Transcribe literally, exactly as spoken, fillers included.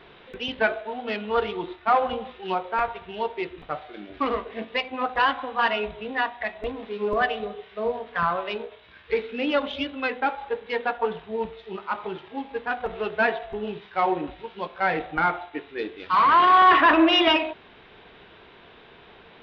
Līdz ar to mēs arī uz Kauniņas un no tā tik nopietni saslimumi. Bet no tā tu varēji zināt, kad viņi bija norījuši no Kauniņas. Es nejauši iedomājos apskatīties apaļsgultas, un apaļsgultas atrados dažs krūmas Kauniņas, no kā es nācu pie svētdienām. Ā, mīļais!